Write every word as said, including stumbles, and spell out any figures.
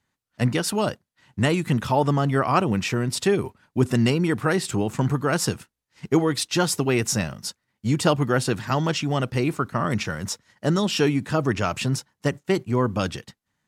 And guess what? Now you can call them on your auto insurance too with the Name Your Price tool from Progressive. It works just the way it sounds. You tell Progressive how much you want to pay for car insurance, and they'll show you coverage options that fit your budget.